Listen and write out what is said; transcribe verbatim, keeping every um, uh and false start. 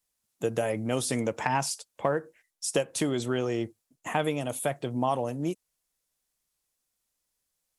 the diagnosing the past part. Step two is really having an effective model. And